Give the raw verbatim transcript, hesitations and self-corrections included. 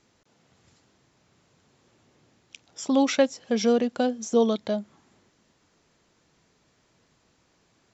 слушать жорика золото